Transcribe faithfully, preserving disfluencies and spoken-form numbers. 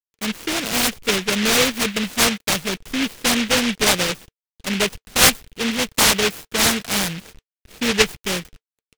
and soon after the Mary had been held by her two sunburned brothers, and was clasped in her father's strong arms, she whispered,